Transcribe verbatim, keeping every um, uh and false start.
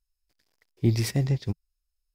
He decided to